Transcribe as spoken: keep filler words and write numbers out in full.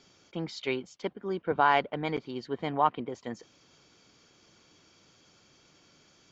streets typically provide amenities within walking distance.